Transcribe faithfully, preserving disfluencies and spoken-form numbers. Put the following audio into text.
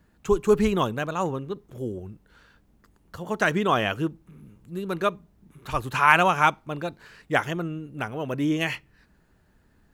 ช่วยช่วยพี่หน่อยได้ไหมเล่ามันก็โหเขาเข้าใจพี่หน่อยอ่ะคือนี่มันก็ฉากสุดท้ายแล้วอะครับมันก็อยากให้มันหนังออกมาดีไง